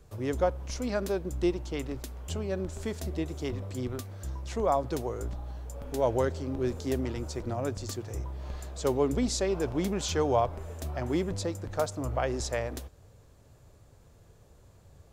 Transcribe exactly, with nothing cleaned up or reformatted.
We have got three hundred dedicated, three hundred fifty dedicated people throughout the world who are working with gear milling technology today. So when we say that we will show up and we will take the customer by his hand,